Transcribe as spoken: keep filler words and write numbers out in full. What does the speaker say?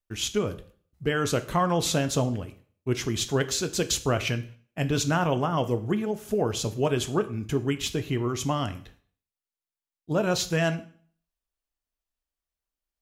understood, bears a carnal sense only, which restricts its expression and does not allow the real force of what is written to reach the hearer's mind. Let us then